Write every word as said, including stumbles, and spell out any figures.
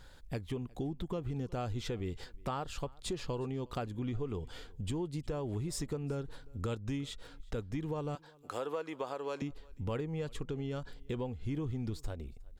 একজন কৌতুকাভিনেতা হিসেবে তাঁর সবচেয়ে স্মরণীয় কাজগুলি হল জো জিতা ওহি সিকন্দর, গর্দিশ, তকদিরওয়ালা, ঘরওয়ালি বাহারওয়ালি, বড়ে মিয়াঁ ছোটে মিয়াঁ এবং হিরো হিন্দুস্তানি।